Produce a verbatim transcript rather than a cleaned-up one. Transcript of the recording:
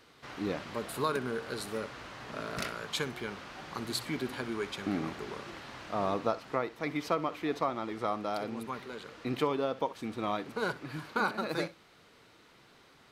Yeah. But Vladimir is the uh, champion, undisputed heavyweight champion mm. of the world. Uh, that's great. Thank you so much for your time, Alexander. It was my pleasure. Enjoy the boxing tonight.